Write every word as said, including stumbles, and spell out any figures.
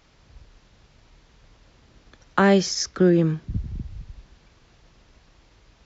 ice scream